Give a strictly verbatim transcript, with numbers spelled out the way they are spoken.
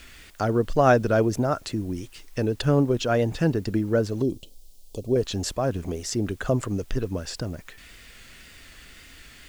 I replied that I was not too weak, in a tone which I intended to be resolute, but which, in spite of me, seemed to come from the pit of my stomach.